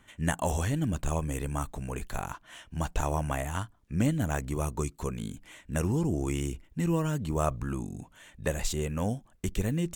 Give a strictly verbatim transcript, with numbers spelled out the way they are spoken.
na oho hena matawa merĩ ma kũmũrĩka. Matawa maya mena rangi wa ngoikoni na ruo rũĩ nĩ rwa rangi wa blue. Ndaraca ĩno ĩkĩranĩtio